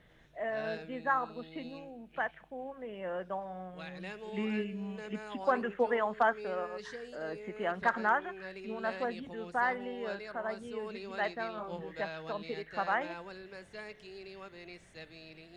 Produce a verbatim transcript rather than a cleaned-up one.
Euh, des arbres chez nous, pas trop, mais euh, dans les, les petits coins de forêt en face, euh, euh, c'était un carnage. Nous, on a choisi de ne pas aller euh, travailler jeudi matin, de faire tout en télétravail.